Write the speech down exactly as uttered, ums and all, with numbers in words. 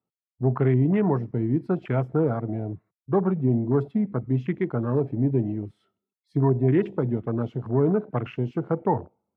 В Украине может появиться частная армия. Добрый день, гости и подписчики канала Фемида Ньюс. Сегодня речь пойдет о наших воинах, прошедших АТО.